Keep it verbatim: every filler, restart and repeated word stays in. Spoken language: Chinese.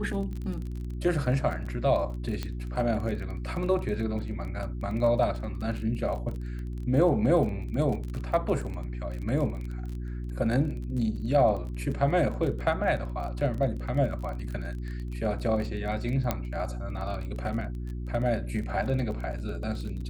不收，嗯，就是很少人知道这些拍卖会这个，他们都觉得这个东西蛮高蛮高大上的，但是你只要会没有没有没有，他不收门票，也没有门槛。可能你要去拍卖会拍卖的话，这样帮你拍卖的话，你可能需要交一些押金上去啊，才能拿到一个拍卖拍卖举牌的那个牌子。但是你